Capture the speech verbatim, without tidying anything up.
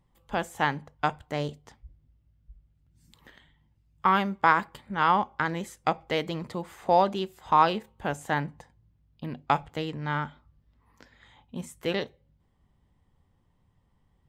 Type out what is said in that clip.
percent update. I'm back now and it's updating to forty-five percent in update now. It's still